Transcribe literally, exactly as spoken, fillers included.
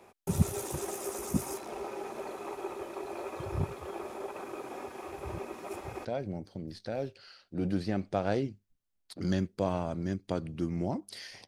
Stage, mon premier stage. Le deuxième, pareil, même pas, même pas deux mois.